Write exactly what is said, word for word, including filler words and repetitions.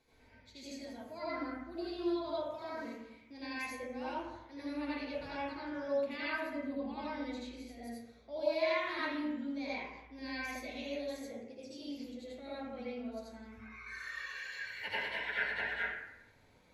She says, a farmer? What do you know about farming? And then I said, well, I know how to get five hundred old cows into a barn. And she says, oh yeah, how do you do that? And then I said, hey, listen, it's easy, just rub a bingo sign.